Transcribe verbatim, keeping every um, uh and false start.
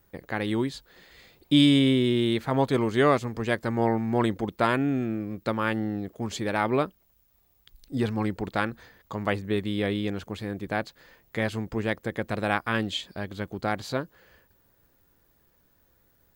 cara i ulls, i fa molta il·lusió, és un projecte molt, molt important, un tamany considerable, i és molt important, com vaig bé dir ahir en el Consell d'Entitats, que és un projecte que tardarà anys a executar-se.